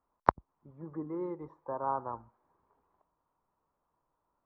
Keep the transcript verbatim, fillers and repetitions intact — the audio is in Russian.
юбилей рестораном.